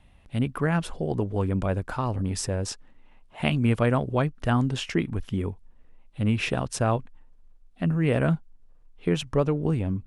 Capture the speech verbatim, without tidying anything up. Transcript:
And he grabs hold of William by the collar and he says, "Hang me if I don't wipe down the street with you." And he shouts out, "Henrietta, here's Brother William